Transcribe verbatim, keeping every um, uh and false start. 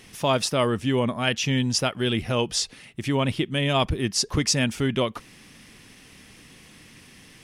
five-star review on iTunes. That really helps. If you want to hit me up, it's quicksand food dot com.